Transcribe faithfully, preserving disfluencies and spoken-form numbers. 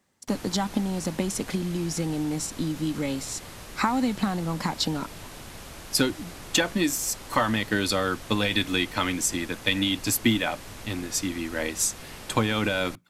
that the Japanese are basically losing in this E V race. How are they planning on catching up? So Japanese car makers are belatedly coming to see that they need to speed up in this E V race. Toyota